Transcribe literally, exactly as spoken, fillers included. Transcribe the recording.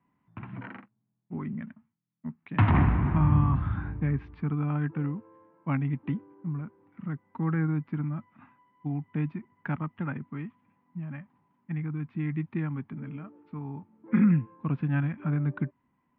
ഓ ഇങ്ങനെ. Okay guys, ചെറുതായിട്ടൊരു പണി കിട്ടി. നമ്മൾ റെക്കോർഡ് ചെയ്ത് വെച്ചിരുന്ന ഫൂട്ടേജ് കറപ്റ്റഡായിപ്പോയി. ഞാൻ എനിക്കത് വെച്ച് എഡിറ്റ് ചെയ്യാൻ പറ്റുന്നില്ല. സോ കുറച്ച് ഞാൻ അതിൽ നിന്ന്